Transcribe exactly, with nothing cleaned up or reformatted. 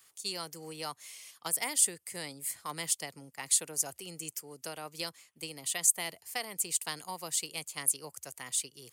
kiadója. Az első könyv, a Mestermunkák sorozat indító darabja, Dénes Eszter, Ferenc István avasi egyházi oktatási